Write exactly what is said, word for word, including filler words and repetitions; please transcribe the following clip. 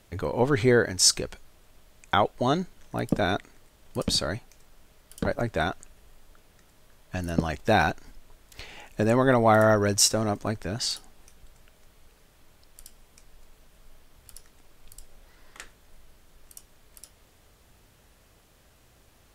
I go over here and skip out one like that. Whoops, sorry. Right like that. And then like that. And then we're going to wire our redstone up like this.